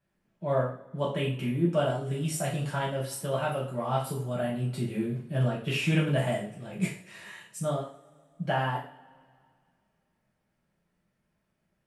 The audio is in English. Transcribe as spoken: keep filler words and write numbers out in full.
or what they do, but at least I can kind of still have a grasp of what I need to do and like just shoot them in the head. Like it's not that